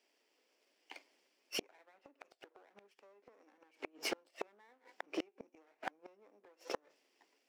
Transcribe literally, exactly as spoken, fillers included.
Sie arbeitet als Büroangestellte in einer Speditionsfirma und lebt mit ihrer Familie in Bristol.